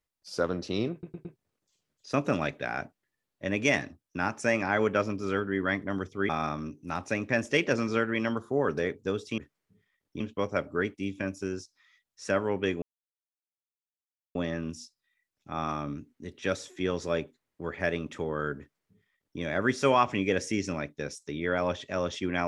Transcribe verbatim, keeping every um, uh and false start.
seventeen, something like that. And again, not saying Iowa doesn't deserve to be ranked number three. Um, not saying Penn State doesn't deserve to be number four. They those teams teams both have great defenses, several big wins. Um, it just feels like we're heading toward, you know, every so often you get a season like this. The year L S U and